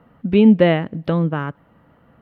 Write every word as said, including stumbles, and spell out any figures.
Been there, done that.